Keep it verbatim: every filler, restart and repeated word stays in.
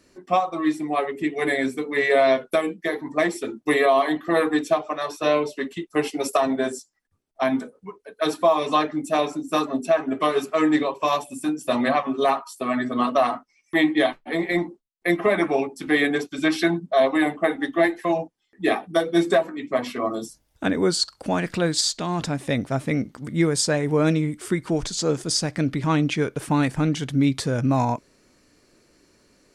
Part of the reason why we keep winning is that we uh, don't get complacent. We are incredibly tough on ourselves. We keep pushing the standards. And as far as I can tell, since two thousand ten, the boat has only got faster since then. We haven't lapsed or anything like that. I mean, yeah, in, in, incredible to be in this position. Uh, we are incredibly grateful. Yeah, there's definitely pressure on us. And it was quite a close start, I think. I think U S A were only three quarters of a second behind you at the five hundred metre mark.